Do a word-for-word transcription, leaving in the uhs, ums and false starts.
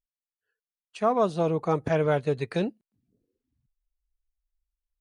Çawa zarokan perwerde dikin?